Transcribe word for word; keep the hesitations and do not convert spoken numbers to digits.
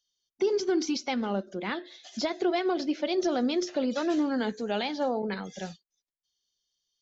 Dins d'un sistema electoral ja trobem els diferents elements que li donen una naturalesa o una altra.